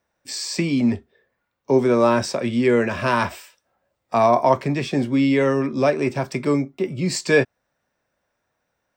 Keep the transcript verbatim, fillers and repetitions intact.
seen over the last sort of year and a half uh, are conditions we are likely to have to go and get used to.